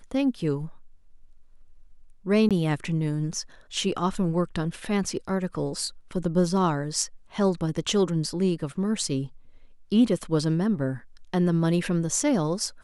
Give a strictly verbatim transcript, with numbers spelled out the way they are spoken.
Thank you. Rainy afternoons, she often worked on fancy articles for the bazaars held by the Children's League of Mercy. Edith was a member, and the money from the sales